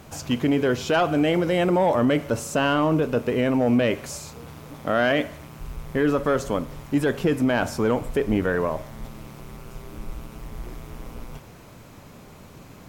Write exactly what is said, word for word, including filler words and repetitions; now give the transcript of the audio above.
You can either shout the name of the animal or make the sound that the animal makes. All right? Here's the first one. These are kids' masks, so they don't fit me very well.